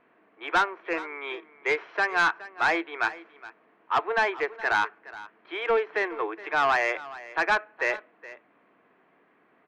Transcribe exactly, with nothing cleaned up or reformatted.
にばん線に列車が参ります。危ないですから黄色い線の内側へ下がって